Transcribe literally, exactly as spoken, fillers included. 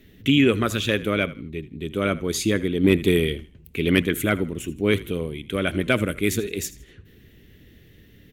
más allá de toda la, de, de toda la poesía que le mete que le mete el Flaco, por supuesto, y todas las metáforas, que es, es